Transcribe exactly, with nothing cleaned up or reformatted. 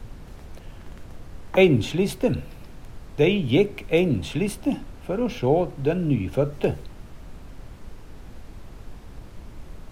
Ensligste. De gikk ensligste for å se den nyfødte.